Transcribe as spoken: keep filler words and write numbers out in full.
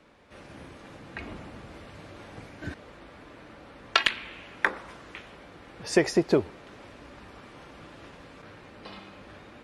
sixty-two.